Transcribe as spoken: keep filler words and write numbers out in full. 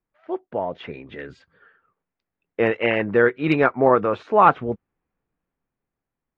football changes and, and they're eating up more of those slots, well,